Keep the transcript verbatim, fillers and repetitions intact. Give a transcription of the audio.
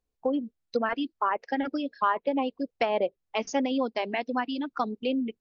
कोई तुम्हारी बात का ना कोई हाथ है ना ही कोई पैर है, ऐसा नहीं होता है। मैं तुम्हारी ना कंप्लेन